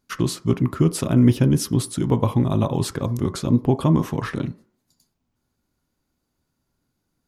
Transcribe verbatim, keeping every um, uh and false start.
Der Ausschuss wird in Kürze einen Mechanismus zur Überwachung aller ausgabenwirksamen Programme vorstellen.